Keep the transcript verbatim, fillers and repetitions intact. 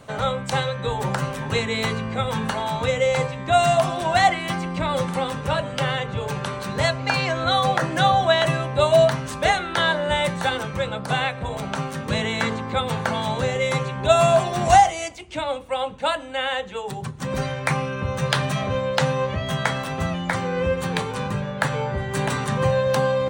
A long time ago, where did you come from? Where did you go? Where did you come from? Cotton Eye Joe. She left me alone, nowhere to go. Spend my life trying to bring her back home. Where did you come from? Where did you go? Where did you come from? Cotton Eye Joe.